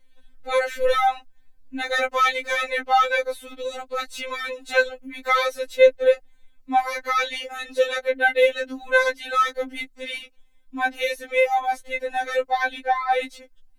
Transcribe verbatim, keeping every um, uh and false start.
परशुराम नगर पालिका नेपालक सुदूर पश्चिमांचल विकास क्षेत्र महाकाली अंचलक डडेलधुरा जिलाक भित्री मधेश में अवस्थित नगर पालिका अछि।